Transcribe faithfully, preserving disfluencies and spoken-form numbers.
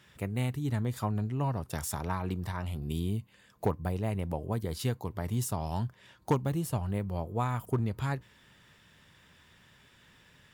กันแน่ที่จะทำให้เขานั้นรอดออกจากศาลาริมทางแห่งนี้กฎใบแรกเนี่ยบอกว่าอย่าเชื่อกฎใบที่สองกฎใบที่สองเนี่ยบอกว่าคุณเนี่ยพลาด